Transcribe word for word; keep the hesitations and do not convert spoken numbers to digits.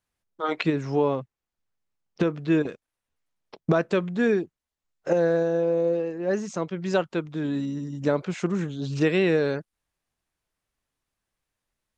Ok, je vois. Top deux. Bah, top deux. euh, Vas-y, c'est un peu bizarre le top deux. Il il est un peu chelou, je, je dirais. euh,